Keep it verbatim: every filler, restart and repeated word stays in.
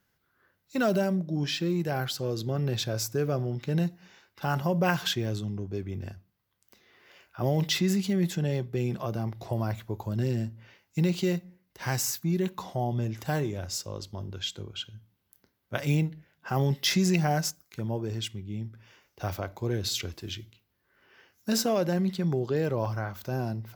این آدم گوشه‌ای در سازمان نشسته و ممکنه تنها بخشی از اون رو ببینه. اما اون چیزی که میتونه به این آدم کمک بکنه اینه که تصویر کاملتری از سازمان داشته باشه. و این همون چیزی هست که ما بهش میگیم تفکر استراتژیک. مثل آدمی که موقع راه رفتن